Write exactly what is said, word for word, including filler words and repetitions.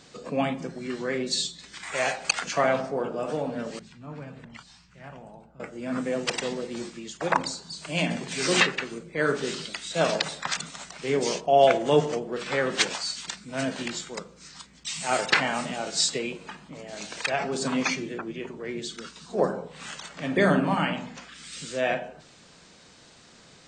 the point that we raised at trial court level, and there was no evidence at all of the unavailability of these witnesses. And if you look at the repair bids themselves, they were all local repair bids. None of these were out of town, out of state, and that was an issue that we did raise with the court. And bear in mind that